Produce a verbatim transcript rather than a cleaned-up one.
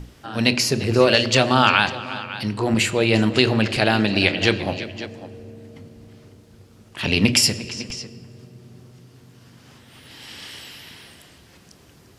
ونكسب هذول الجماعة، نقوم شوية ننطيهم الكلام اللي يعجبهم، خلي نكسب.